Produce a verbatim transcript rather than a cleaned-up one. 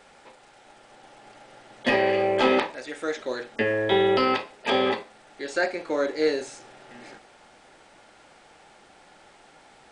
That's your first chord. Your second chord is